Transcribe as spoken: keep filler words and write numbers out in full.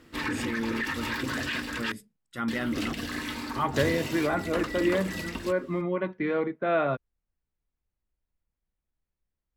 ese, pues aquí está, pues chambeando, ¿no? Ah, ok, es freelancer, está bien. Muy, muy buena actividad ahorita.